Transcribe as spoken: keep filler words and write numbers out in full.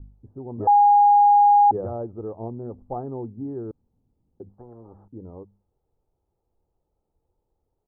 You see when the yeah. guys that are on their final year, it seems, you know,